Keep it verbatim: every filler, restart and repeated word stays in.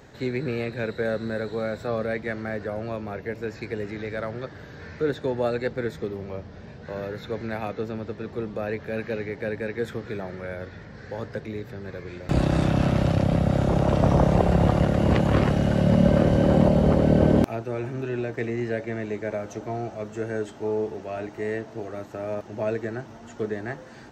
की भी नहीं है घर पे। अब मेरे को ऐसा हो रहा है कि अब मैं जाऊँगा मार्केट से इसकी कलेजी लेकर आऊँगा, फिर इसको उबाल के फिर इसको दूँगा और इसको अपने हाथों से मतलब बिल्कुल बारीक कर करके कर करके इसको खिलाऊँगा यार। बहुत तकलीफ़ है मेरा बिल्ला। हाँ तो अल्हम्दुलिल्लाह कलेजी जाके मैं लेकर आ चुका हूँ। अब जो है उसको उबाल के थोड़ा सा उबाल के ना उसको देना है